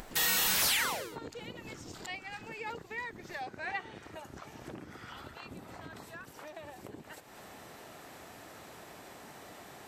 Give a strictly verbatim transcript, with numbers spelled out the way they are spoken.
Moet je in is streng en dan moet je ook werken zelf, hè? Ja.